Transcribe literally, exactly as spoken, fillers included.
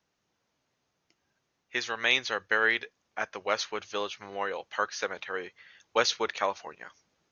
His remains are buried at the Westwood Village Memorial Park Cemetery, Westwood, California.